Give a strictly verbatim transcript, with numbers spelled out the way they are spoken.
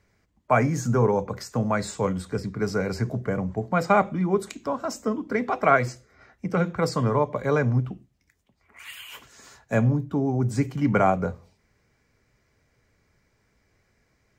países da Europa que estão mais sólidos, que as empresas aéreas recuperam um pouco mais rápido, e outros que estão arrastando o trem para trás. Então a recuperação na Europa ela é muito, é muito desequilibrada.